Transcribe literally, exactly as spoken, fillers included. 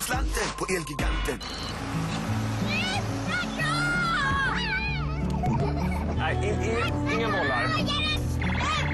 slanten på Elgiganten. Nej, ingen bollar.